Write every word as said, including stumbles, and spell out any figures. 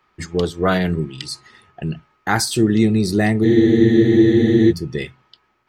was Ryan Ruiz, an Astur Leonese language today.